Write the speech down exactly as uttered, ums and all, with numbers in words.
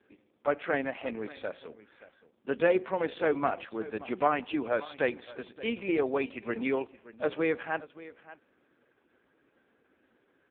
by trainer Henry Cecil. The day promised so much with the Dubai Dewhurst Stakes as eagerly awaited renewal as we have had